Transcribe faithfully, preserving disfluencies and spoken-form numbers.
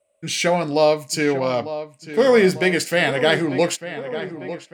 showing love to, uh, showing love to clearly his biggest fan, a guy who looks fan, a guy who looks